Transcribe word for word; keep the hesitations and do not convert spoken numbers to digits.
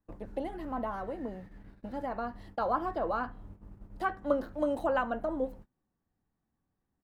เป็นเรื่องธรรมดาเว้ยมึงมึงเข้าใจป่ะแต่ว่าถ้าเกิดว่าถ้ามึงมึงคนเรามันต้อง move